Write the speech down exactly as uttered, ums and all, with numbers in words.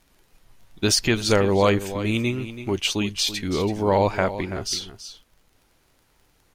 This gives our life meaning, which leads to overall happiness.